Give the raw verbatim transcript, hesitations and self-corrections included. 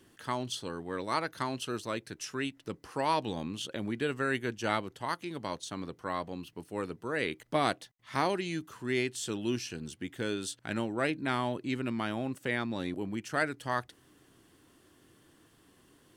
counselor, where a lot of counselors like to treat the problems, and we did a very good job of talking about some of the problems before the break, but how do you create solutions? Because I know right now, even in my own family, when we try to talk to